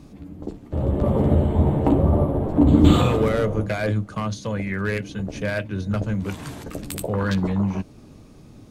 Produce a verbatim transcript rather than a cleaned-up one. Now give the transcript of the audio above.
I'm aware of a guy who constantly rapes in chat does nothing but pouring ninja.